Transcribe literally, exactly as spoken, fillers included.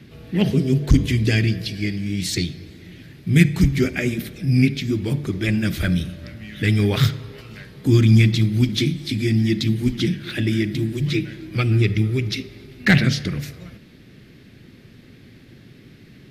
waxuñu kujju ñaari jigéen yuy sëy mais kujju ay nit yu bokk benn famille lañu wax góor ñetti wujje jigéen ñetti wujje xale yetti wujje mag ñetti wujje catastrophe